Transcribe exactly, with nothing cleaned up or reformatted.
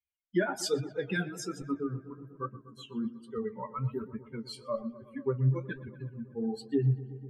Yeah, so again, this is another important part of the story that's going on here because um, if you, when you look at opinion polls in